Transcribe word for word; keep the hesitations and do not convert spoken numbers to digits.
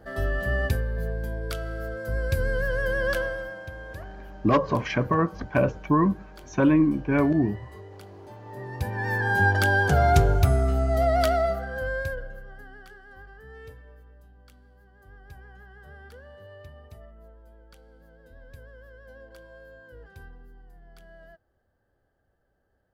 Lots of shepherds passed through, selling their wool.